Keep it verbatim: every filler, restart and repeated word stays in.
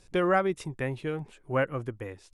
The rabbit's intentions were of the best.